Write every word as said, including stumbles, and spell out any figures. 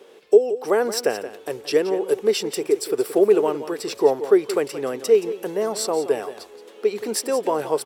All grandstand and general admission tickets for the Formula One British Grand Prix twenty nineteen are now sold out, but you can still buy hospitality